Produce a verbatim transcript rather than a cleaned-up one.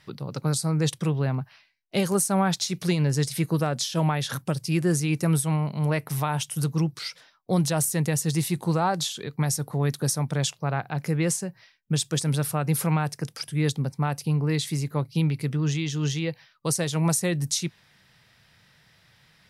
da concentração deste problema. Em relação às disciplinas, as dificuldades são mais repartidas e aí temos um, um leque vasto de grupos onde já se sentem essas dificuldades. Começa com a educação pré-escolar à, à cabeça, mas depois estamos a falar de informática, de português, de matemática, inglês, físico-química, biologia, geologia, ou seja, uma série de disciplinas